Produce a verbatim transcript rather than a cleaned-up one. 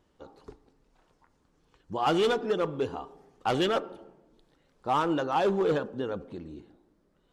वो अज़ीनत ले रब्बिहा, अज़ीनत कान लगाए हुए है अपने रब के लिए,